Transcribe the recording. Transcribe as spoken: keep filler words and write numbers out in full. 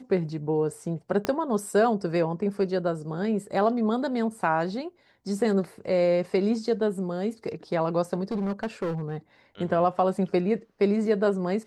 super de boa, assim. Para ter uma noção, tu vê, ontem foi Dia das Mães, ela me manda mensagem dizendo é, Feliz Dia das Mães, que que ela gosta muito do meu cachorro, né? Então Uhum. ela fala assim, Feliz, Feliz Dia das Mães,